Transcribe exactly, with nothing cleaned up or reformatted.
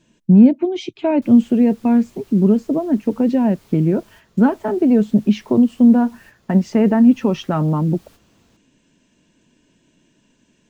Niye bunu şikayet unsuru yaparsın ki? Burası bana çok acayip geliyor. Zaten biliyorsun iş konusunda hani şeyden hiç hoşlanmam. Bu